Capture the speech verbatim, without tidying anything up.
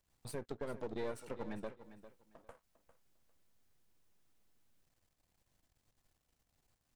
No sé, ¿tú qué me podrías recomendar?